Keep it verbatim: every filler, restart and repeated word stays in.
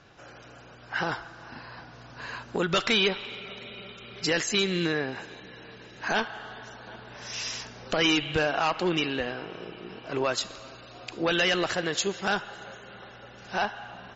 ها والبقية جالسين ها طيب أعطوني الواجب ولا يلا خلنا نشوف ها ها